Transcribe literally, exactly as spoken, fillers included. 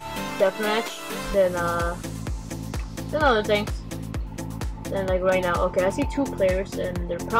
deathmatch than uh than other things. Than like right now. Okay, I see two players and they're probably